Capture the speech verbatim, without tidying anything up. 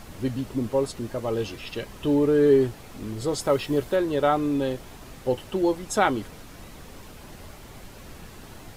wybitnym polskim kawalerzyście, który został śmiertelnie ranny pod Tułowicami